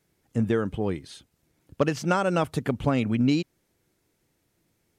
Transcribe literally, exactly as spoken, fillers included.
and their employees. But it's not enough to complain. We need